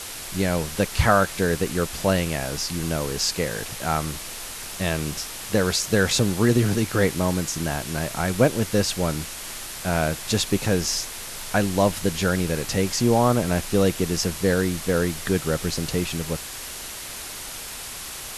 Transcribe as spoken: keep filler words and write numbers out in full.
you know, the character that you're playing as, you know, is scared. Um, and there was there are some really, really great moments in that. And I, I went with this one uh, just because I love the journey that it takes you on, and I feel like it is a very, very good representation of what